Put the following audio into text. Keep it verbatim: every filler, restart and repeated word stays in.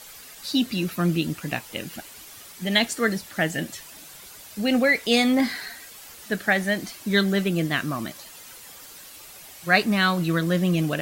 keep you from being productive. The next word is present. When we're in the present, you're living in that moment. Right now, you are living in whatever